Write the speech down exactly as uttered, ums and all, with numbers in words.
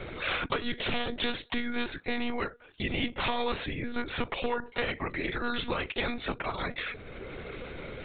But you can't just do this anywhere. You need policies that support aggregators like N S U P I.